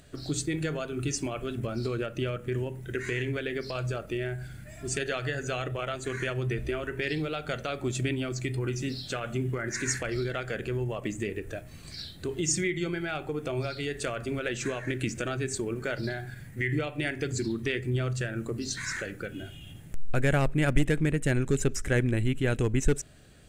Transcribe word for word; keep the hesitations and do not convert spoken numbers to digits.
कुछ दिन के बाद उनकी स्मार्ट वॉच बंद हो जाती है और फिर वो रिपेयरिंग वाले के पास जाते हैं, उसे जाके हज़ार बारह सौ रुपया वो देते हैं और रिपेयरिंग वाला करता कुछ भी नहीं है, उसकी थोड़ी सी चार्जिंग पॉइंट्स की सफाई वगैरह करके वो वापस दे देता है। तो इस वीडियो में मैं आपको बताऊंगा कि ये चार्जिंग वाला इशू आपने किस तरह से सोल्व करना है। वीडियो आपने अंत तक ज़रूर देखनी है और चैनल को भी सब्सक्राइब करना है। अगर आपने अभी तक मेरे चैनल को सब्सक्राइब नहीं किया तो अभी सब्सक्राइब